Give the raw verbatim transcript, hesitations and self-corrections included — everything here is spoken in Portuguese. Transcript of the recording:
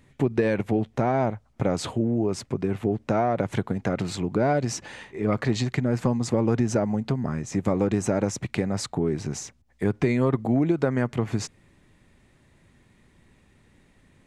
puder voltar para as ruas, poder voltar a frequentar os lugares, eu acredito que nós vamos valorizar muito mais e valorizar as pequenas coisas. Eu tenho orgulho da minha profissão.